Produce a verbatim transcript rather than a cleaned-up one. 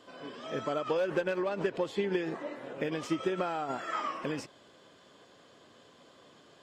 eh, para poder tener lo antes posible en el sistema. En el